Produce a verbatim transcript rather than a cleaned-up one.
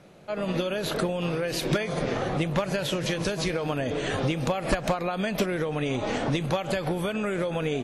Îmi doresc un respect din partea societății române, din partea Parlamentului României, din partea Guvernului României.